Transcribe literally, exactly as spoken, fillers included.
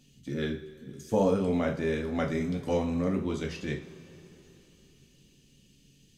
فائق اومده اومده این قانونا رو گذاشته.